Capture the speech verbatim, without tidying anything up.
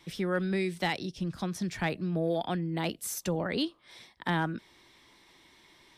If you remove that, you can concentrate more on Nate's story. Um,